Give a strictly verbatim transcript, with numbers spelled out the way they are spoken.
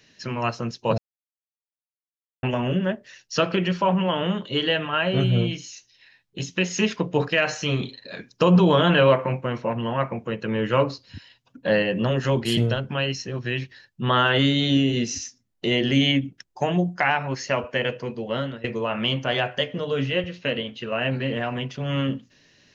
simulação de esporte Fórmula um, né? Só que o de Fórmula um, ele é Uhum. mais específico, porque assim, todo ano eu acompanho Fórmula um, acompanho também os jogos. É, não joguei Sim. tanto, mas eu vejo. Mas ele, como o carro se altera todo ano, regulamento, aí a tecnologia é diferente. Lá é me- realmente um,